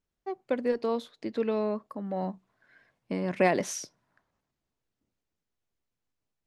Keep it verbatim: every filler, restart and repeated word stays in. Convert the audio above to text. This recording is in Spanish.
Eh, perdió todos sus títulos como eh, reales.